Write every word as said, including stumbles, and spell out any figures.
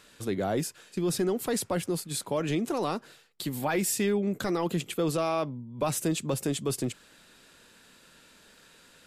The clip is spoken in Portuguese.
legais. Se você não faz parte do nosso Discord, entra lá, que vai ser um canal que a gente vai usar bastante, bastante, bastante.